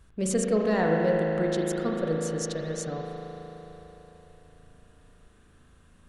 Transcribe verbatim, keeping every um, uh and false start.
Missus Gilbert remembered Bridget's confidences to herself.